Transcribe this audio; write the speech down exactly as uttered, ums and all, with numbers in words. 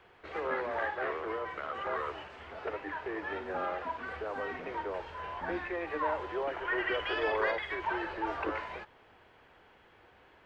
So, uh, Master West, that's going to be staging uh, down by the Kingdom. Any change in that? Would you like to move up to O R L two three two, for instance?